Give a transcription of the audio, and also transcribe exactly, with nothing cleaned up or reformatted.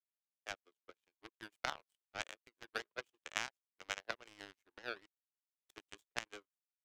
have those questions with your spouse. I, I think they're great questions to ask, no matter how many years you're married, to just kind of